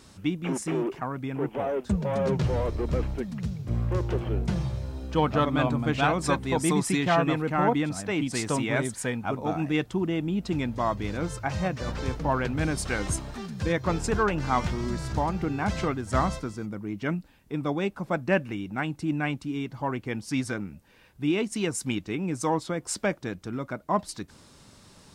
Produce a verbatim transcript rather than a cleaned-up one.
B B C Caribbean Report. Oil for domestic purposes. Georgia government officials of the Association of Caribbean States, A C S, have opened their two-day meeting in Barbados ahead of their foreign ministers. They are considering how to respond to natural disasters in the region in the wake of a deadly nineteen ninety-eight hurricane season. The A C S meeting is also expected to look at obstacles